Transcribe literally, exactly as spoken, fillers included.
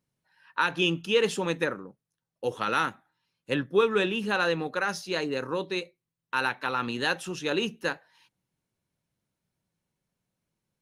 a quien quiere someterlo. Ojalá el pueblo elija la democracia y derrote a la calamidad socialista